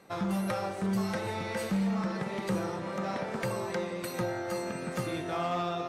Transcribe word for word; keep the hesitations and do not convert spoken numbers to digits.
रामदास माये माझे रामदास माये सीता